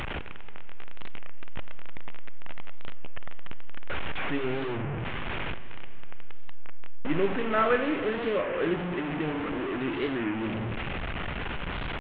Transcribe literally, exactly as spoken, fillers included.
Sim. E no final ele, ele, ele, ele, ele tem um. Ele, ele,